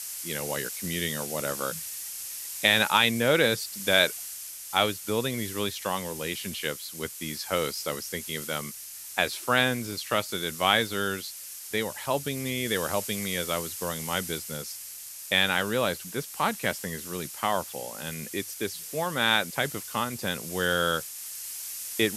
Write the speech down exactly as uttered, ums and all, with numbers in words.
you know, while you're commuting or whatever. And I noticed that I was building these really strong relationships with these hosts. I was thinking of them as friends, as trusted advisors. They were helping me. They were helping me as I was growing my business. And I realized this podcasting is really powerful. And it's this format, type of content where it